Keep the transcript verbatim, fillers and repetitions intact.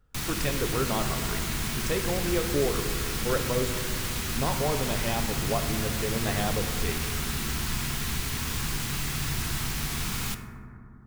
Pretend that we're not hungry. To take only a quarter, or at most, not more than a half of what we have been in the habit of taking.